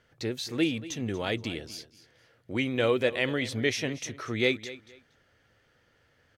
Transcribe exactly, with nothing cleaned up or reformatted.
lead to new ideas. We know that Emory's mission to create